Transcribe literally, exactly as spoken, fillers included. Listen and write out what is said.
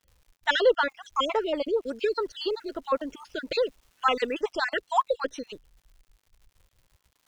తాలిబాన్లు ఆడవాళ్లని ఉద్యోగం చేయనివ్వకపోవటం చూస్తుంటే వాళ్ళ మీద చాలా కోపం వచ్చింది.